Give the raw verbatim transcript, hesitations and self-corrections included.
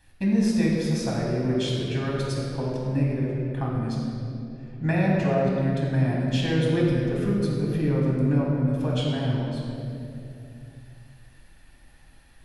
In this state of society which the jurists have called negative communism, man draws near to man and shares with it the fruits of the field and the milk and the flesh of animals.